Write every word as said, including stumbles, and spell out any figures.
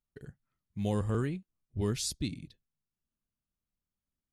More hurry, worse speed.